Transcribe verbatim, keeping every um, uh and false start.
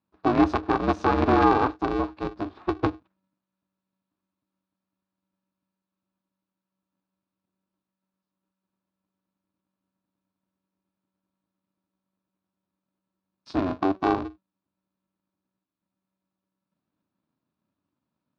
Voy a sacarle sangre a estos mosquitos. Sí, papá.